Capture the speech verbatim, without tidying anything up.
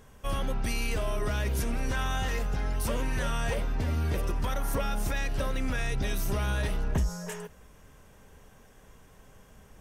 I'ma be alright tonight, tonight. If the butterfly effect only made this right.